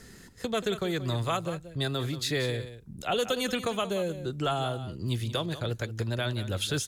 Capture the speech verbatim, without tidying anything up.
Chyba tylko jedną wadę, mianowicie, ale to nie tylko wadę dla niewidomych, ale tak generalnie dla wszystkich.